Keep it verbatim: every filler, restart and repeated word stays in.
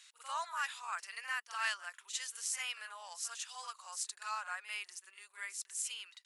With all my heart, and in that dialect which is the same in all, such holocaust to God I made as the new grace beseemed.